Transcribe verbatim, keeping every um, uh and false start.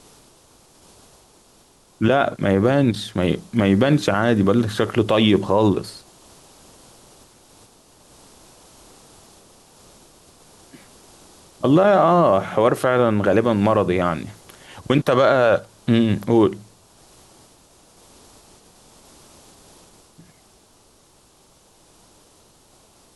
لا ما يبانش، ما, ي... ما يبانش عادي، بقول لك شكله طيب خالص. والله اه حوار فعلا غالبا مرضي يعني. وانت بقى امم قول.